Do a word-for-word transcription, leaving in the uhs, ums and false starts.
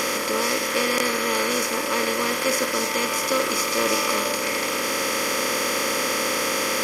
actual era el realismo, al igual que su contexto histórico.